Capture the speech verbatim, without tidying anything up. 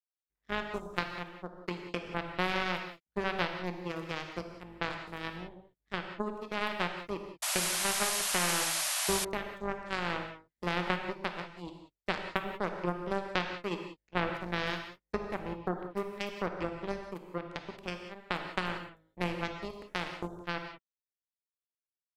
ค่าโครงการหกปีสิบวันแรกเพื่อรับเงินเยียวยาเป็นพันบาทนั้นหากผู้ที่ได้รับสิทธิ์เป็นข้าราชการลูกจ้างชั่วคราวและรัฐวิสาหกิจจะต้องกดยกเลิกรับสิทธิ์เราชนะซึ่งจะมีปุ่มขึ้นให้กดยกเลิกสิทธิ์บนแอปพลิเคชันต่างๆในวันที่สิบแปดกุมภาพันธ์